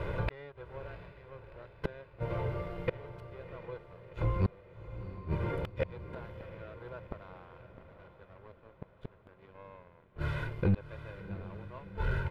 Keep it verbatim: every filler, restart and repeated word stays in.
que demoran amigos durante siete huesos. Esta año de arriba es para siete huesos, te digo, depende de cada uno.